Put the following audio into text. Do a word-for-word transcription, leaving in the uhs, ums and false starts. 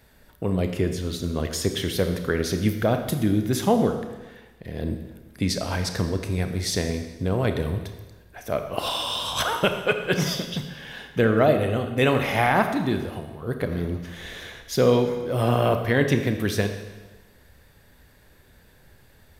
One of my kids was in like sixth or seventh grade. I said, you've got to do this homework. And these eyes come looking at me saying, no, I don't. I thought, oh, they're right. I don't, they don't have to do the homework. I mean, so uh, parenting can present